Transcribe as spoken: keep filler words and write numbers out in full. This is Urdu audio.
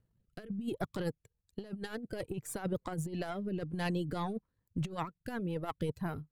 عربی اقرت لبنان کا ایک سابقہ ضلع و لبنانی گاؤں جو عکا میں واقع تھا۔